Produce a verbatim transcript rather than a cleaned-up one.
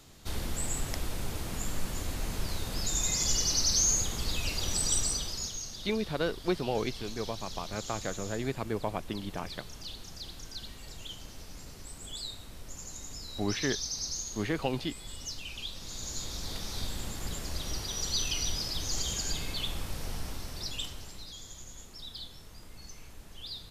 因为它的为什么我一直没有办法把它的大小调出来？因为它没有办法定义大小。不是，不是空气。